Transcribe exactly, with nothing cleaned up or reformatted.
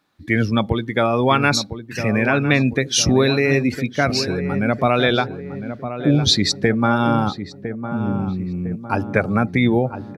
tienes una política de aduanas, una política generalmente de aduanas, suele edificarse suele de manera paralela, de manera paralela un sistema, un sistema um, alternativo